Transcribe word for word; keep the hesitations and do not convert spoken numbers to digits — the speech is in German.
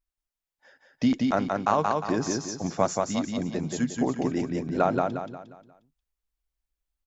Die, die Antarktis umfasst die um den Südpol gelegenen Land